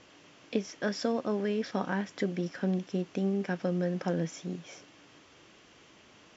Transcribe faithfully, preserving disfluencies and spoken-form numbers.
it's also a way for us to be communicating government policies